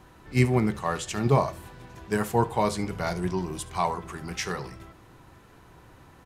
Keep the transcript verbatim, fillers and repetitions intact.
even when the car is turned off, therefore causing the battery to lose power prematurely.